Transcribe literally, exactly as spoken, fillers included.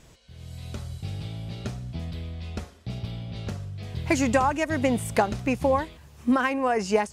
Has your dog ever been skunked before? Mine was yesterday.